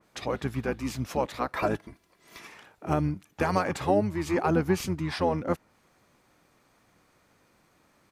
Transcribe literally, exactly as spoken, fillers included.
heute wieder diesen Vortrag halten. Ähm, Derma at Home, wie Sie alle wissen, die schon öfter